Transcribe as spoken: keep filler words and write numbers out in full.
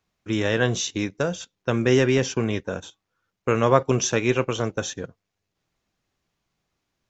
La majoria eren xiïtes, també hi havia sunnites, però no va aconseguir representació.